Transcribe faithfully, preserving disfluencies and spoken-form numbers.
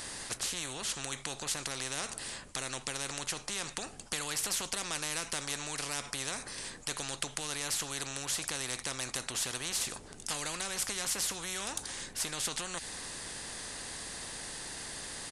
archivos, muy pocos en realidad, para no perder mucho tiempo, pero esta es otra manera también muy rápida de cómo tú podrías subir música directamente a tu servicio. Ahora, una vez que ya se subió, si nosotros no